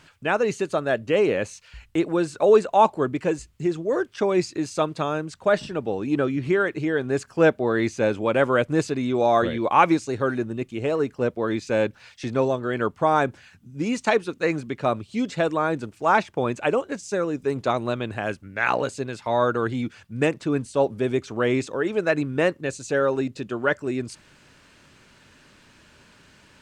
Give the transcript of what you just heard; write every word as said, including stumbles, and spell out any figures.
Now that he sits on that dais, it was always awkward because his word choice is sometimes questionable. You know, you hear it here in this clip where he says, whatever ethnicity you are. Right. You obviously heard it in the Nikki Haley clip where he said she's no longer in her prime. These types of things become huge headlines and flashpoints. I don't necessarily think Don Lemon has malice in his heart or he meant to insult Vivek's race or even that he meant necessarily to directly insult